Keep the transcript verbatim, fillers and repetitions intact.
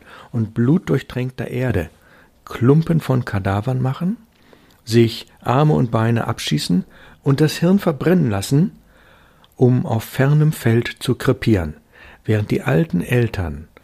und blutdurchtränkter Erde Klumpen von Kadavern machen, sich Arme und Beine abschießen und das Hirn verbrennen lassen, um auf fernem Feld zu krepieren, während die alten Eltern